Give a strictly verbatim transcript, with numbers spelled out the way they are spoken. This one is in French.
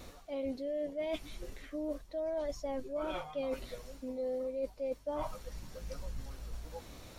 Elle devait pourtant savoir qu'elle ne l'était pas.